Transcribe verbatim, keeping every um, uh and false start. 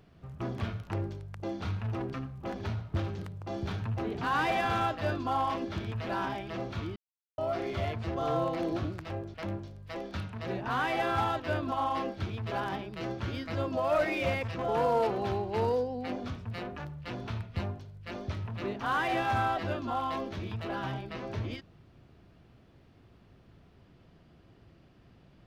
The eye of the monkey climb is glory exposed. The eye of the monkey climb is the more exposed. The eye of the monkey climb